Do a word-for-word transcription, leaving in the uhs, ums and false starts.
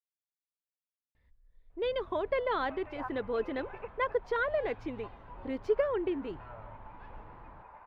నేను హోటల్లో ఆర్డర్ చేసిన భోజనం నాకు చాలా నచ్చింది. రుచిగా ఉండింది.